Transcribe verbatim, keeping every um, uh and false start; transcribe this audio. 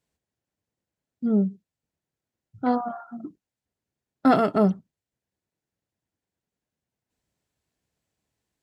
嗯。哦。嗯嗯嗯。